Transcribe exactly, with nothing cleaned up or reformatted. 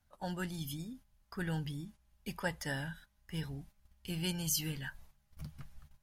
En Bolivie, Colombie, Équateur, Pérou et Venezuela.